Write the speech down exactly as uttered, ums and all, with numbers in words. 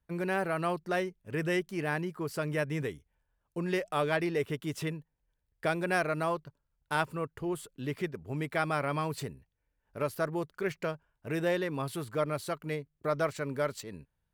कङ्गना रनौतलाई हृदयकी रानीको संज्ञा दिँदै उनले अगाडि लेखेकी छिन्, 'कङ्गना रनौत आफ्नो ठोस लिखित भूमिकामा रमाउँछिन् र सर्वोत्कृष्ट हृदयले महसुस गर्न सक्ने प्रदर्शन गर्छिन्।'